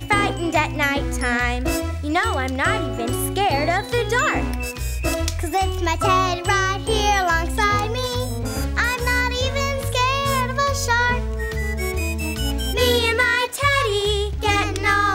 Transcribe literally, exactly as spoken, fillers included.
frightened at night time. You know I'm not even scared of the dark. 'Cause it's my Ted right here alongside me. I'm not even scared of a shark. Me and my Teddy getting all